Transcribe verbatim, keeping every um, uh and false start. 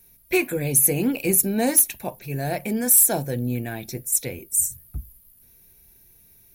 Pig racing is most popular in the southern United States.